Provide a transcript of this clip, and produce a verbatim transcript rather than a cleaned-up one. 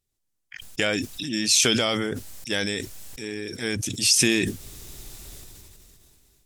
Ya e, şöyle abi, yani e, evet işte